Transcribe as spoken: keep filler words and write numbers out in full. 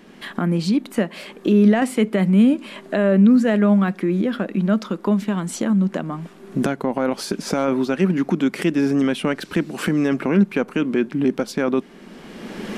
en Égypte. Et là, cette année, euh, nous allons accueillir une autre conférencière notamment. D'accord. Alors, ça vous arrive du coup de créer des animations exprès pour Féminin Pluriel, puis après de les passer à d'autres